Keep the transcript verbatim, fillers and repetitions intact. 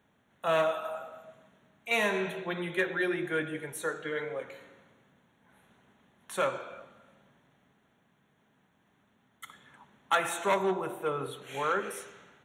Uh, and when you get really good, you can start doing like, so I struggle with those words.